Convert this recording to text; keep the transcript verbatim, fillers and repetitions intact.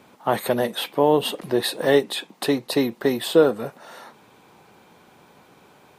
I can expose this H T T P server